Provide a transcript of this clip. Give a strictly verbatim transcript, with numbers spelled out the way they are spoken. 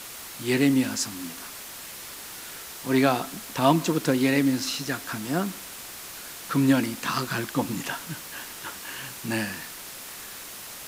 예레미야서입니다. 우리가 다음 주부터 예레미야서 시작하면 금년이 다 갈 겁니다. 네.